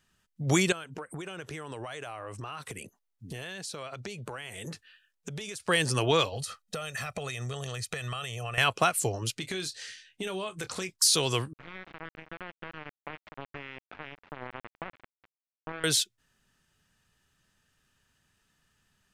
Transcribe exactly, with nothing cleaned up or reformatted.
we don't we don't appear on the radar of marketing. Yeah, so a big brand, the biggest brands in the world, don't happily and willingly spend money on our platforms because, you know what, the clicks or the